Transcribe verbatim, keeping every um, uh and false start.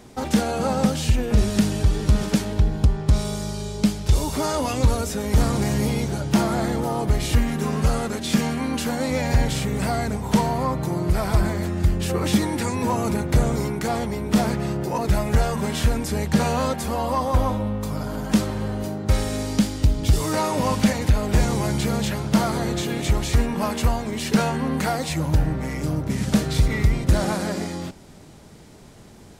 就没有别的期待。